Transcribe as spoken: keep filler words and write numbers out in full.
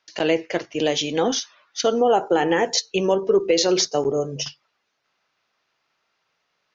esquelet cartilaginós són molt aplanats i molt propers als taurons.